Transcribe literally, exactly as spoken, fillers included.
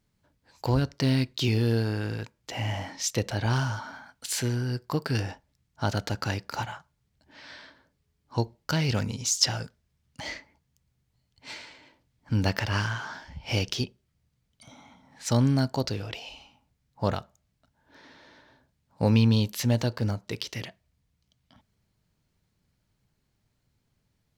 こうやってぎゅーってしてたら、すっごく温かいから、北海道にしちゃう。だから、平気。そんなことより、ほら、お耳冷たくなってきてる。